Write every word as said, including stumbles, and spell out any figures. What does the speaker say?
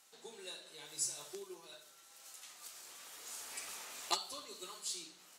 جملة يعني سأقولها. أنطونيو جرامشي